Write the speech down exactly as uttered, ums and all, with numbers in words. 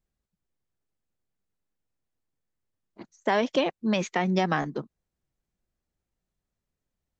¿Sabes qué? Me están llamando.